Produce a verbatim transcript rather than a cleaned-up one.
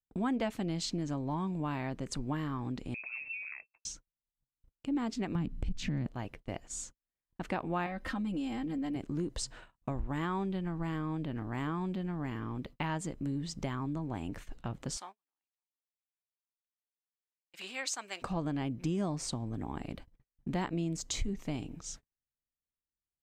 One definition is a long wire that's wound in. You can imagine it might picture it like this. I've got wire coming in, and then it loops around and around and around and around as it moves down the length of the solenoid. If you hear something called an ideal solenoid, that means two things.